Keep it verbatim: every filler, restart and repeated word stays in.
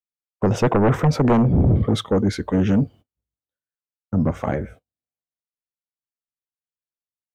For the sake of reference again, let's call this equation number five.